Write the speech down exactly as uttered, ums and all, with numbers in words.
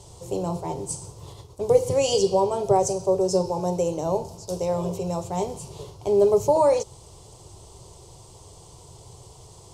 female friends. Number three is women browsing photos of women they know, so their own female friends. And number four is